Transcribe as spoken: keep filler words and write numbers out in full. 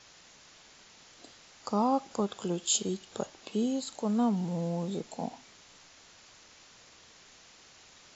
как подключить подписку на музыку